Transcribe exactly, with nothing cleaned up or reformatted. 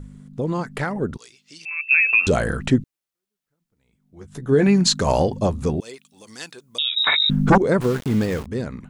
though not cowardly, he desire to with the grinning skull of the late lamented whoever he may have been.